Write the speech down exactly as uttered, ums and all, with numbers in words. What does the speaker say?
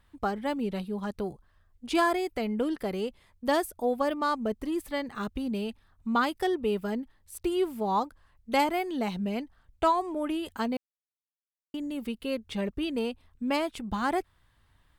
પર રમી રહ્યું હતું, જ્યારે તેંડુલકરે દસ ઓવરમાં બત્રીસ રન આપીને Michael બેવન, Steve વોગ, Darren Lehmann, Tom મૂડી અને ની વિકેટ ઝડપીને મેચ ભારત